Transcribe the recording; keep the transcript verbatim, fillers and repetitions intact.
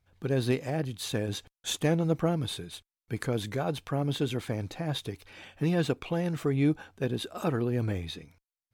But as the adage says, stand on the promises, because God's promises are fantastic, and He has a plan for you that is utterly amazing.